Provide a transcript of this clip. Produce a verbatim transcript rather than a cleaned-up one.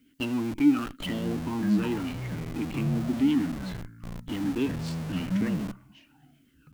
and do not call upon Zadok, the king of the demons, in this thy trouble.